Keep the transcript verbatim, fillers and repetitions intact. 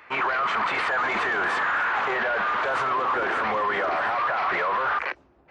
Eight rounds from T seventy-twos. It uh, doesn't look good from where we are. How copy? Over.